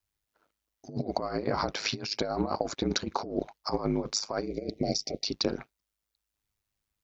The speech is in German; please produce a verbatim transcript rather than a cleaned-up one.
Uruguay hat vier Sterne auf dem Trikot, aber nur zwei Weltmeistertitel.